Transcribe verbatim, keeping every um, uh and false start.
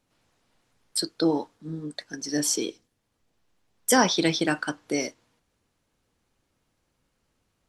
ちょっと、うんって感じだし、じゃあひらひら買って、